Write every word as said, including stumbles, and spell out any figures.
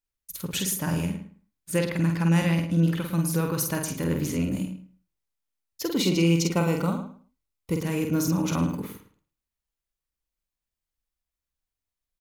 Przystaje, zerka na kamerę i mikrofon z logo stacji telewizyjnej. Co tu się dzieje ciekawego? Pyta jedno z małżonków.